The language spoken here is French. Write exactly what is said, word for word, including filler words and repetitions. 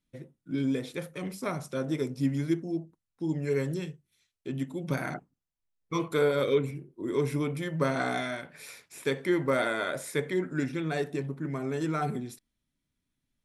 les chefs aiment ça, c'est-à-dire diviser pour, pour mieux régner. Et du coup, bah, donc euh, au- aujourd'hui, bah, c'est que, bah, c'est que le jeune a été un peu plus malin, il a enregistré